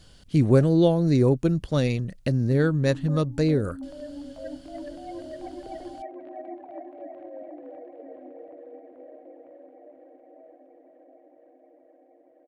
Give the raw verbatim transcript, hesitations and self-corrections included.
He went along the open plain, and there met him a bear.